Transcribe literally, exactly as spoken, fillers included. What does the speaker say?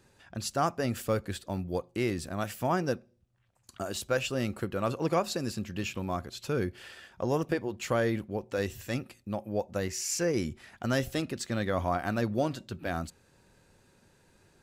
and start being focused on what is. And I find that Uh, especially in crypto. And I've, look, I've seen this in traditional markets too. A lot of people trade what they think, not what they see. And they think it's going to go high and they want it to bounce.